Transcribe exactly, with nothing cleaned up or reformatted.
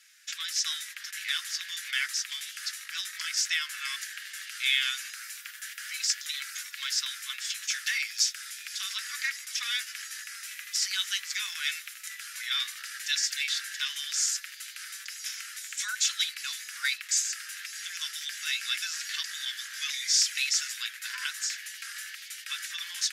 myself to the absolute maximum to build my stamina and basically improve myself on future days. So I was like, okay, try it, see how things go, and we are. Destination Telos. Virtually no breaks through the whole thing. Like, there's a couple of little spaces like that, but for the most